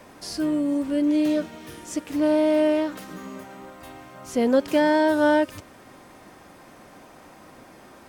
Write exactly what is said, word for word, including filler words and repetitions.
Souvenir, c'est clair, c'est notre caractère.